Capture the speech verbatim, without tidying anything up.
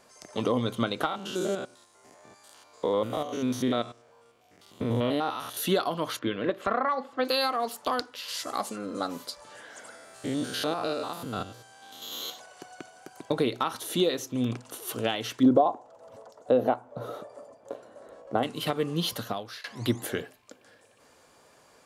Und holen wir jetzt mal die Karte. Und wir ja, vier auch noch spielen. Und jetzt raus mit der aus Deutsch, aus dem Land. Inshallah. Okay, acht vier ist nun freispielbar. Ra Nein, ich habe nicht Rauschgipfel.